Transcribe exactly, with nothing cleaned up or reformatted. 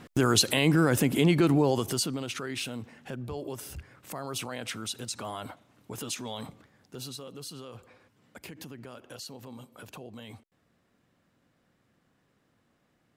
There is anger. I think any goodwill that this administration had built with farmers and ranchers, it's gone with this ruling. This is a, this is a, a kick to the gut, as some of them have told me.